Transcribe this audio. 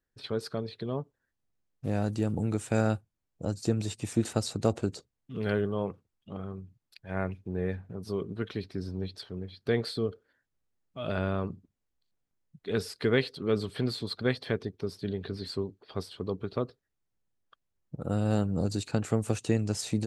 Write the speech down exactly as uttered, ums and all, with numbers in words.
Ich weiß gar nicht genau. Ja, die haben ungefähr, also die haben sich gefühlt fast verdoppelt. Ja, genau. Ähm, ja, nee, also wirklich, die sind nichts für mich. Denkst du, ähm, es gerecht, also findest du es gerechtfertigt, dass die Linke sich so fast verdoppelt hat? Ähm, also ich kann schon verstehen, dass viele